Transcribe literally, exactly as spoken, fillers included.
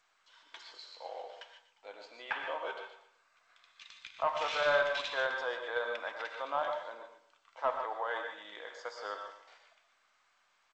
This is all that is needed of it. After that, we can take an X-Acto knife and cut away the excessive